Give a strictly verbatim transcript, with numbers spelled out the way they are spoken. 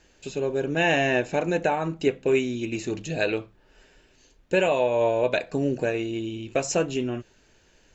Solo per me farne tanti e poi li surgelo. Però, vabbè, comunque i passaggi non